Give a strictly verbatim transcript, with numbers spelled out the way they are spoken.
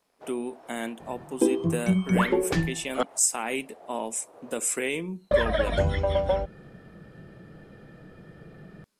to and opposite the ramification side of the frame problem.